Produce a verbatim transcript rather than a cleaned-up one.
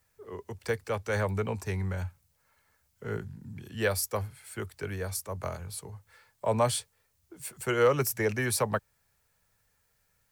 upptäckte att det hände någonting med uh, jästa frukter och jästa bär och så. Annars, för ölets del, det är ju samma